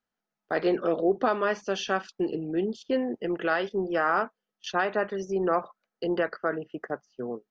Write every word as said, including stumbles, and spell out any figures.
Bei den Europameisterschaften in München im gleichen Jahr scheiterte sie noch in der Qualifikation.